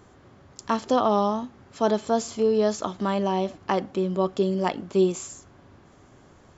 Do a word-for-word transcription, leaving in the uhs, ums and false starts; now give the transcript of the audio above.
after all for the first few years of my life I'd been walking like this